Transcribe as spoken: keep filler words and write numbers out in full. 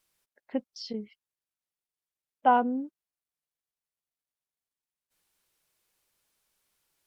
그치. 난